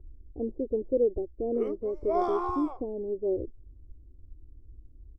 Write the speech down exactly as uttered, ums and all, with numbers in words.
and she considered that standing with her together two shiny words.